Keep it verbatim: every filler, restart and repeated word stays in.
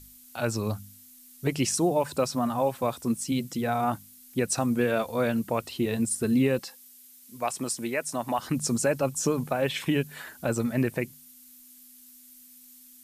Also wirklich so oft, dass man aufwacht und sieht, ja, jetzt haben wir euren Bot hier installiert. Was müssen wir jetzt noch machen zum Setup zum Beispiel? Also im Endeffekt